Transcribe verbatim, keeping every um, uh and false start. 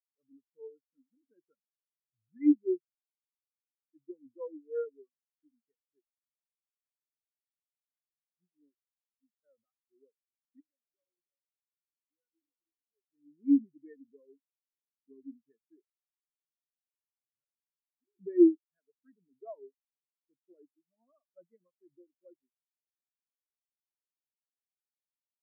of an Apollos Creed. Let me tell you something. Jesus is going to go wherever he can catch fish. Even in paradoxical way. He's going to go wherever he can catch fish. And we need to be able to go where we can catch fish. They have the freedom to go to places. Now, again, I say go to places.